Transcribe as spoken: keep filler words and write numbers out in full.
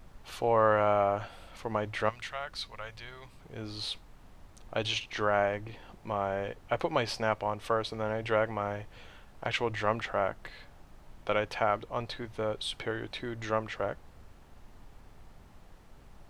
For uh, for my drum tracks, what I do is I just drag my, I put my snap on first, and then I drag my actual drum track that I tabbed onto the Superior two drum track.